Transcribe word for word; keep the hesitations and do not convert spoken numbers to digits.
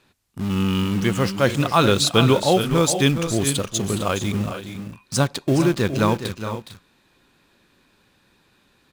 Wir versprechen alles, wenn du aufhörst, den Toaster zu beleidigen, sagt Ole, der glaubt,